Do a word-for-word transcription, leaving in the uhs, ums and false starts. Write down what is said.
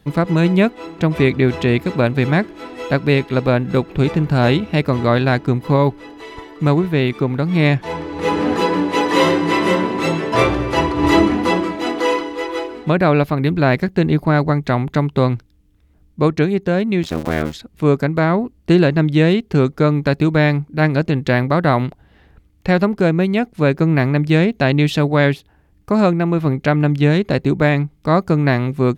Phương pháp mới nhất trong việc điều trị các bệnh về mắt, đặc biệt là bệnh đục thủy tinh thể hay còn gọi là cườm khô. Mời quý vị cùng đón nghe. Mở đầu là phần điểm lại các tin y khoa quan trọng trong tuần. Bộ trưởng Y tế New South Wales vừa cảnh báo tỷ lệ nam giới thừa cân tại tiểu bang đang ở tình trạng báo động. Theo thống kê mới nhất về cân nặng nam giới tại New South Wales, có hơn năm mươi phần trăm nam giới tại tiểu bang có cân nặng vượt